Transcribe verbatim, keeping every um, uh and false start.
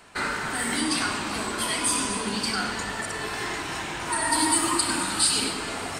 本冰场有全景木离场，冠军的冰场是